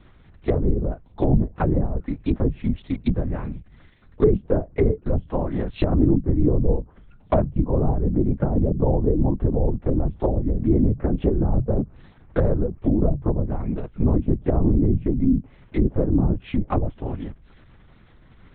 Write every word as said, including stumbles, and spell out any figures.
che aveva come alleati i fascisti italiani. Questa è la storia. Siamo in un periodo particolare dell'Italia dove molte volte la storia viene cancellata per pura propaganda. Noi cerchiamo invece di fermarci alla storia.